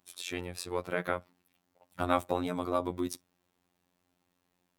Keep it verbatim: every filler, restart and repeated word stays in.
в течение всего трека, она вполне могла бы быть